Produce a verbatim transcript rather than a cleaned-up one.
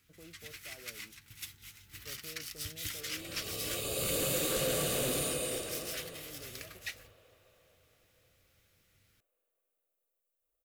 कोई पोस्ट आ जाएगी, जैसे तुमने कोई